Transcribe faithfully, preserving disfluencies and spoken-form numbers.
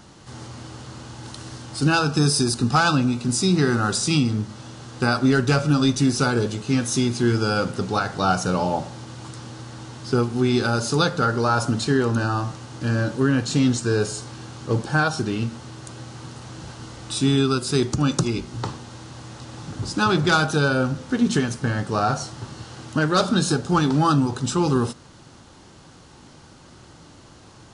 So now that this is compiling, you can see here in our scene that we are definitely two-sided. You can't see through the, the black glass at all. So if we uh, select our glass material now, and we're going to change this opacity to, let's say, zero point eight. So now we've got a pretty transparent glass. My roughness at zero point one will control the reflection.